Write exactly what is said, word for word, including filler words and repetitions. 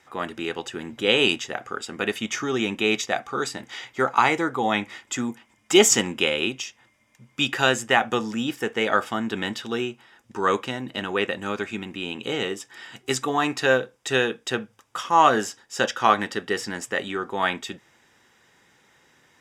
going to be able to engage that person. But if you truly engage that person, you're either going to disengage because that belief that they are fundamentally broken in a way that no other human being is, is going to, to, to cause such cognitive dissonance that you're going to